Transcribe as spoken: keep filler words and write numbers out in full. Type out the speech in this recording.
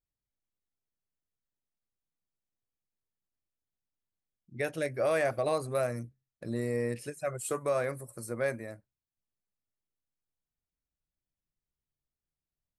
جات لك اه يعني خلاص بقى يعني، اللي يتلسع بالشوربه ينفخ في الزبادي يعني.